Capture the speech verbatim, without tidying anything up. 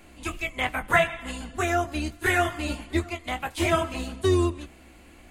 You can never break me, will me, thrill me. You can never kill me, do me.